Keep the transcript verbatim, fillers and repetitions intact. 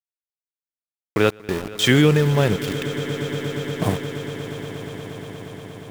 これだってじゅうよねんまえの記憶。